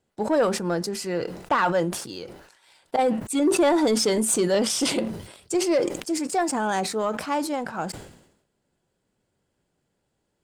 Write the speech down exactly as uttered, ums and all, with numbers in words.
不会有什么就是大问题。但今天很神奇的是，就是就是正常来说开卷考试